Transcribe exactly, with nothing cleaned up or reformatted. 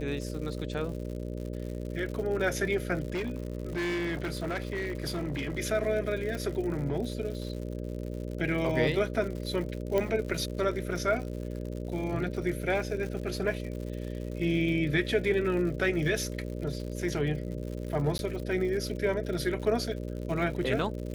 ¿De eso no he escuchado? Es como una serie infantil de personajes que son bien bizarros en realidad, son como unos monstruos, pero okay. todos están, son hombres, personas disfrazadas con estos disfraces de estos personajes. Y de hecho tienen un Tiny Desk, no sé, se hizo bien famosos los Tiny Desk últimamente, no sé si los conoces o los has escuchado. ¿Eh, no?